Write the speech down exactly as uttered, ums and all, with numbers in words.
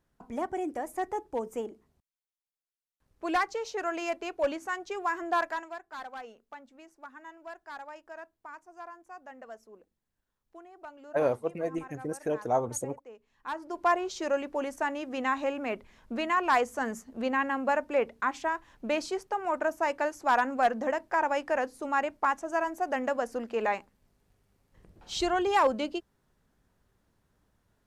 आपल्यापर्यंत सतत पोहोचेल। पुलाची शिरोली येथे पोलिसांची वाहनधारकांवर कारवाई, पंचवीस वाहनांवर कारवाई करत पाच हजारांचा दंड वसूल। पुणे बंगळुरू आज दुपारी शिरोली पोलिसांनी विना हेल्मेट, विना लायसन्स, विना नंबर प्लेट अशा बेशिस्त मोटरसायकल स्वारांवर धडक कारवाई करत सुमारे पाच हजारांचा दंड वसूल केलाय। शिरोली औद्योगिक